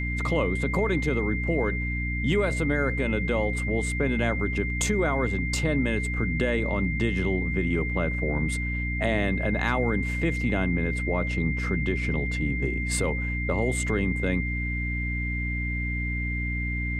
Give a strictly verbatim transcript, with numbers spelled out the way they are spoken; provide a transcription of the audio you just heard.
It's close. According to the report, U S American adults will spend an average of two hours and ten minutes per day on digital video platforms and an hour and fifty-nine minutes watching traditional T V. So the whole stream thing.